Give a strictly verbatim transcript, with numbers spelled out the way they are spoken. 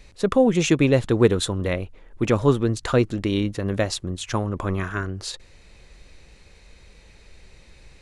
Suppose you should be left a widow someday, with your husband's title deeds and investments thrown upon your hands.